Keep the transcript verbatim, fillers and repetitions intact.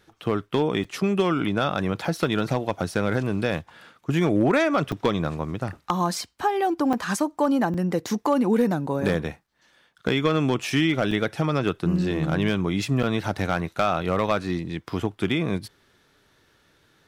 또 이 충돌이나 아니면 탈선 이런 사고가 발생을 했는데 그중에 올해만 두 건이 난 겁니다. 아, 십팔 년 동안 다섯 건이 났는데 두 건이 올해 난 거예요? 네네. 그러니까 이거는 뭐 주의 관리가 태만해졌든지 음. 아니면 뭐 이십 년이 다 돼가니까 여러 가지 이제 부속들이